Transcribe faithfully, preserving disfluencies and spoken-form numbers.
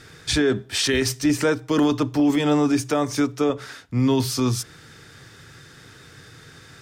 шести след първата половина на дистанцията, но с